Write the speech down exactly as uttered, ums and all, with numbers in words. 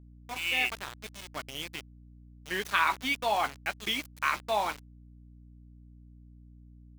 ต้องแก้ปัญหาให้ดีกว่านี้สิหรือถามพี่ก่อนแอดลีสถามก่อน